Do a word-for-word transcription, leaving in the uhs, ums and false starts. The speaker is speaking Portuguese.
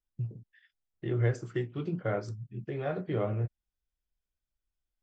E o resto feito tudo em casa. Não tem nada pior, né?